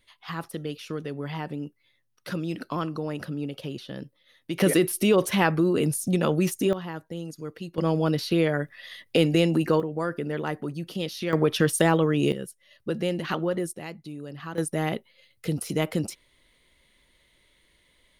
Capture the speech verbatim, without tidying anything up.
have to make sure that we're having commun- ongoing communication, because yeah. it's still taboo. And, you know, we still have things where people don't want to share. And then we go to work and they're like, well, you can't share what your salary is. But then how, what does that do? And how does that continue? That continue?